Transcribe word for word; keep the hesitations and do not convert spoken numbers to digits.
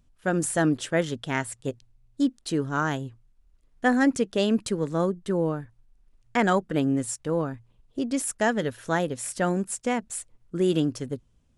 from some treasure casket heaped too high. The hunter came to a low door, and opening this door, he discovered a flight of stone steps leading to the